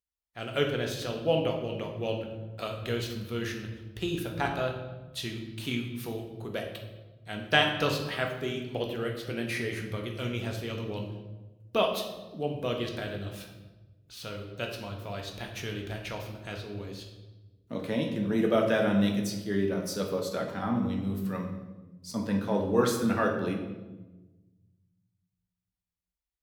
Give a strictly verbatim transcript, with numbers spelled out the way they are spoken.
And OpenSSL one dot one dot one uh, goes from version P for Papa to Q for Quebec. And that doesn't have the modular exponentiation bug, it only has the other one. But one bug is bad enough. So that's my advice, patch early, patch often, as always. Okay, you can read about that on naked security dot sophos dot com, and we move from something called Worse Than Heartbleed